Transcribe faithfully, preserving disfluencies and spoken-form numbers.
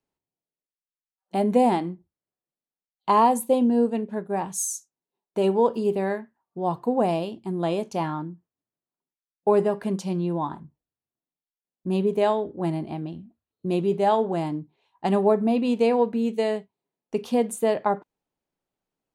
And then, as they move and progress, they will either walk away and lay it down, or they'll continue on. Maybe they'll win an Emmy. Maybe they'll win an award. Maybe they will be the, the kids that are